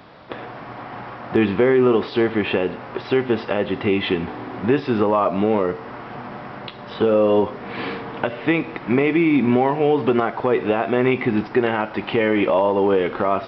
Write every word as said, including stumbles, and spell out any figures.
there's very little surface ag surface agitation. This is a lot more. So I think maybe more holes, but not quite that many, because it's going to have to carry all the way across